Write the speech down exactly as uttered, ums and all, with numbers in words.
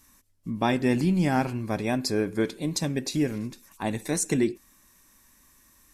Bei der linearen Variante wird intermittierend eine festgelegte